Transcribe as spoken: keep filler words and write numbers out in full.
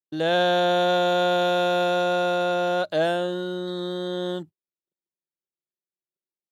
لا أنت